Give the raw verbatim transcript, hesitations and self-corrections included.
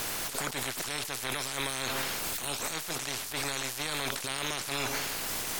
gute Gespräch, dass wir noch einmal auch öffentlich signalisieren und klar machen,